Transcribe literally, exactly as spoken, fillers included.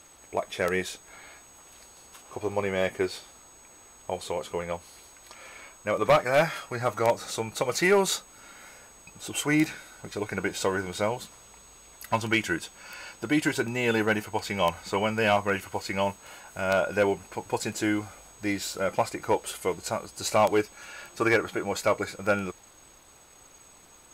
black cherries, a couple of money makers, all sorts going on. Now at the back there we have got some tomatillos, some swede, which are looking a bit sorry themselves, and some beetroots. The beetroots are nearly ready for potting on, so when they are ready for potting on, uh, they will be put into these uh, plastic cups for the to start with, so they get a bit more established, and then